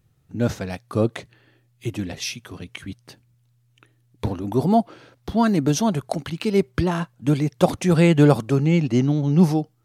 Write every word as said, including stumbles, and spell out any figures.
neuf à la coque et de la chicorée cuite. Pour le gourmand, point n'est besoin de compliquer les plats, de les torturer, de leur donner des noms nouveaux.